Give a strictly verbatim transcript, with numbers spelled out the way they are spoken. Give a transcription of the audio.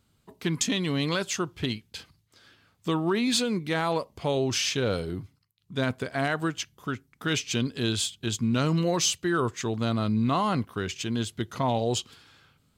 Continuing, let's repeat. The reason Gallup polls show that the average Christian is, is no more spiritual than a non-Christian is because